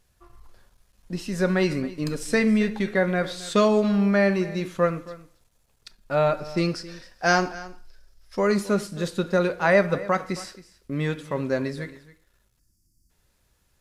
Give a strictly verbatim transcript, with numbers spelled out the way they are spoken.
This is amazing. In the same mute you can have so many different uh, things. And for instance, just to tell you, I have the practice mute from Denniswick.